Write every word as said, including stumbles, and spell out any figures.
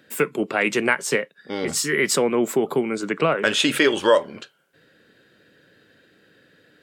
football page, and that's it. Mm. It's it's on all four corners of the globe. And she feels wronged.